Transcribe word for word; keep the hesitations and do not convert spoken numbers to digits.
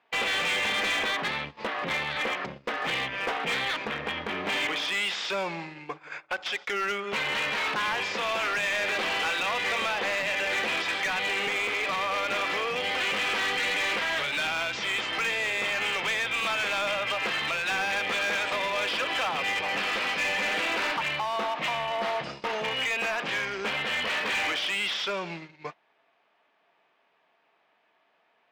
We see some a chickaroo. I saw red, I lost my head. She's got me on a hook. But now she's playing with my love. My life is all shook up. Oh, oh, what can I do? We see some